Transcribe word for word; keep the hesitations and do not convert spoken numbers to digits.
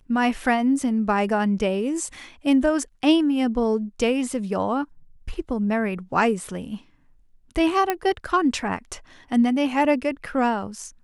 My friends in bygone days, in those amiable days of yore, people married wisely. They had a good contract, and then they had a good carouse.